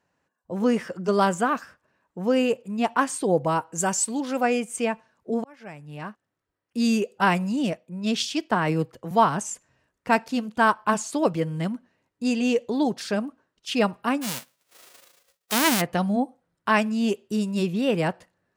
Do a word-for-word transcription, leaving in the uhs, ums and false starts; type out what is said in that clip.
В их глазах вы не особо заслуживаете уважения, и они не считают вас каким-то особенным или лучшим, чем они. Поэтому они и не верят